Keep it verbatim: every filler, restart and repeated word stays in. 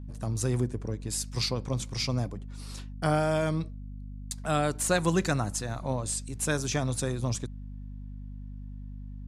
там заявити про якесь, про що, про, про що-небудь. Е, е, це велика нація, ось, і це, звичайно, це, знову ж таки,